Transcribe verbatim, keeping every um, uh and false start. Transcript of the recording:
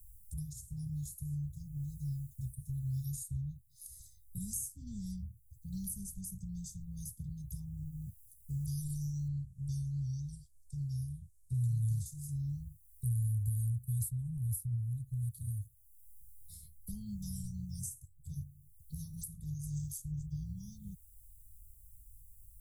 particularmente tenho muito orgulho da, da cultura nordestina. Isso não é... Eu não sei se você também chegou a experimentar o, o baião, o baião mole também, um peixezinho. Ah, o baião eu conheço normal, esse mole como é que é? É um baião mais... Em alguns lugares a gente chama de baião mole,